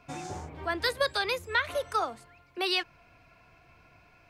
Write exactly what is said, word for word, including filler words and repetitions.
¡Cuántos botones mágicos! Me llevo...